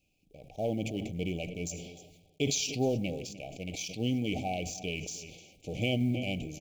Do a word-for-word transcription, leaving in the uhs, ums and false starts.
a parliamentary committee like this. Extraordinary stuff and extremely high stakes for him and his